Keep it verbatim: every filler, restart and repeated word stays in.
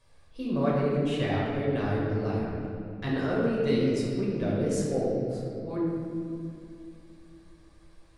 He might even shout her name aloud, and only these windowless halls would